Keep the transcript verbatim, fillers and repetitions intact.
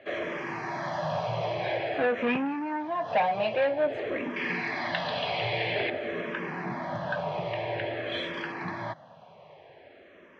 Okay, maybe I'm not done. Maybe I will spring.